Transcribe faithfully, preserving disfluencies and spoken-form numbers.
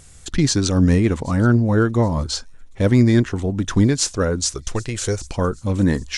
These pieces are made of iron wire gauze, having the interval between its threads the twenty-fifth part of an inch.